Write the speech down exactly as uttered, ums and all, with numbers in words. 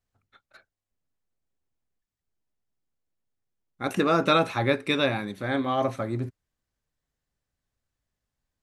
هات لي بقى ثلاث حاجات كده يعني، فاهم، اعرف اجيب.